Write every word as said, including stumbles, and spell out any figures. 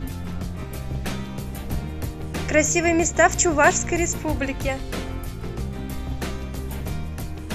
Красивые места в Чувашской Республике.